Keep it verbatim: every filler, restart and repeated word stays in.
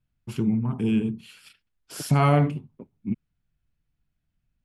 ce moment. Et ça,